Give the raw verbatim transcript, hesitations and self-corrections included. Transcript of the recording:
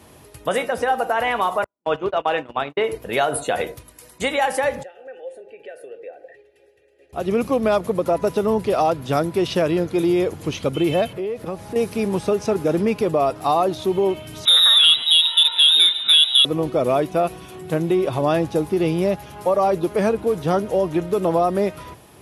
मज़ीद तफसीलात बता रहे हैं वहां पर मौजूद हमारे नुमाइंदे रियाज शाहिद। जी रियाज शाहिद, जंग में मौसम की क्या सूरत हाल है? आज बिल्कुल मैं आपको बताता चलूं कि आज जंग के शहरियों के लिए खुशखबरी है। एक हफ्ते की मुसलसल गर्मी के बाद आज सुबह बादलों का राज था, ठंडी हवाएं चलती रही हैं और आज दोपहर को जंग और गिरदो नवा में